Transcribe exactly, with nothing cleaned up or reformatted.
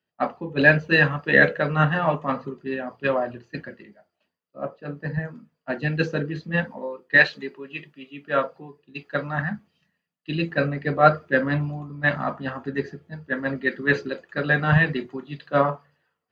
आपको बैलेंस यहाँ पे ऐड करना है और पाँच सौ रुपये यहाँ पे वॉलेट से कटेगा। तो आप चलते हैं एजेंट सर्विस में और कैश डिपॉजिट पीजी पे आपको क्लिक करना है। क्लिक करने के बाद पेमेंट मोड में आप यहाँ पे देख सकते हैं पेमेंट गेटवे सेलेक्ट कर लेना है। डिपॉजिट का